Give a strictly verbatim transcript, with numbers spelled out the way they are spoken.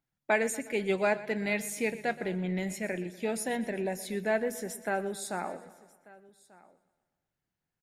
Parece que llegó a tener cierta preeminencia religiosa entre las ciudades-estado São